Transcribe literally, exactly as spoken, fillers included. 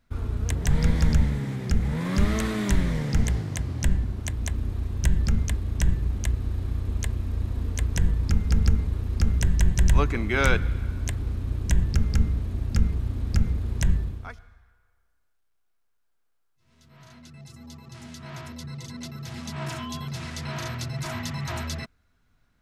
Looking good. I